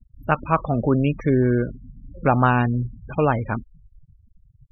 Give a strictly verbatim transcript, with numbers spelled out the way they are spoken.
สักพักของคุณนี่คือประมาณเท่าไหร่ครับ